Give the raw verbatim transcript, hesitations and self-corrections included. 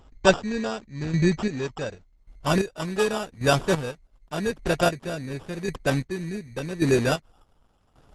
पश्मिना मेंढीची लेकर आणि अंगोरा यासह अनेक प्रकारच्या नैसर्गिक तंतूंनी बनविलेल्या